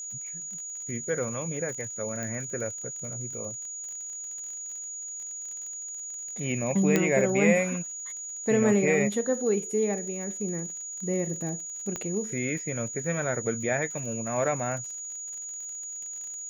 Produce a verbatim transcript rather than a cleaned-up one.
Sí, pero no, mira que hasta buena gente las personas y todo. Y no Ay, pude no, llegar pero bueno, bien, pero me sino alegra que, mucho que pudiste llegar bien al final, de verdad, porque uff, sí, sino que se me alargó el viaje como una hora más.